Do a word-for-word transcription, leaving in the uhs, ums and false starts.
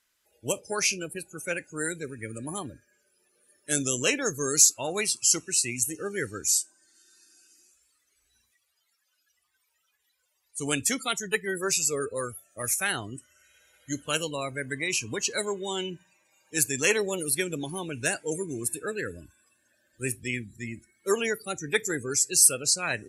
what portion of his prophetic career they were given to Muhammad. And the later verse always supersedes the earlier verse. So when two contradictory verses are, are, are found, you apply the law of abrogation. Whichever one is the later one that was given to Muhammad, that overrules the earlier one. The, the, the earlier contradictory verse is set aside.